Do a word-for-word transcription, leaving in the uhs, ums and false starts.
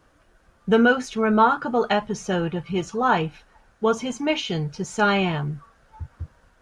The most remarkable episode of his life was his mission to Siam.